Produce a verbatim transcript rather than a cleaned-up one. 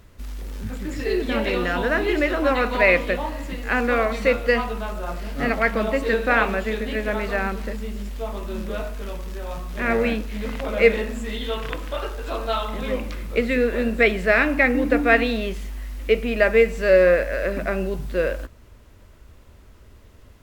Dans les Landes, dans une maison de retraite. Alors, c'était, elle racontait cette femme, c'était très amusante. Des histoires de beurre que l'on faisait rentrer. Ah oui. Et, et c'est un paysan qui a goûté à Paris, et puis il avait euh, un goût.